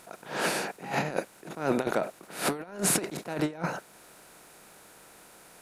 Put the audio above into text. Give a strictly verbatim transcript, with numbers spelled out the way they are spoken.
えー、まあなんかフランス、イタリア